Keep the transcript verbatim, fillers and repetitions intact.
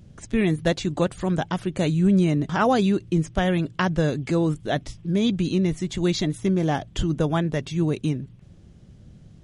experience that you got from the Africa Union, how are you inspiring other girls that may be in a situation similar to the one that you were in?